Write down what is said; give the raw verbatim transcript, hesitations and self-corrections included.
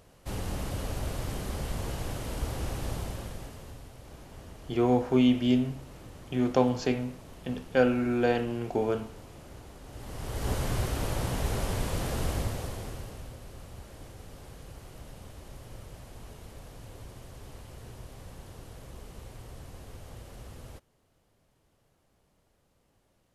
Yeo Hwee Bin, EU Tong Sen and Elangovan.